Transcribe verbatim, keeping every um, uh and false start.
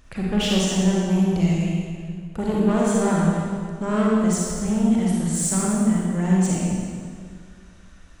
capricious and a vain day, but it was love, love as plain as the sun at rising.